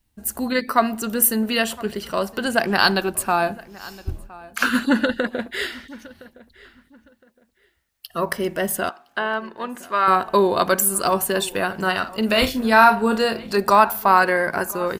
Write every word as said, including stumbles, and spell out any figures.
Jetzt Google kommt so ein bisschen widersprüchlich raus. Bitte sag eine andere Zahl. Okay, besser. Ähm, und zwar, oh, aber das ist auch sehr schwer. Naja, in welchem Jahr wurde The Godfather, also